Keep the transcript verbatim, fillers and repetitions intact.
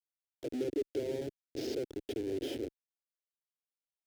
Another dog secretary.